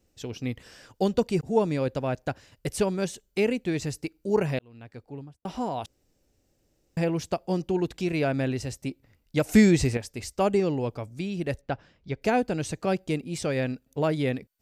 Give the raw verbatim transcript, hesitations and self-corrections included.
niin on toki huomioitava, että, että se on myös erityisesti urheilun näkökulmasta haaste. Urheilusta on tullut kirjaimellisesti ja fyysisesti stadionluokan viihdettä, ja käytännössä kaikkien isojen lajien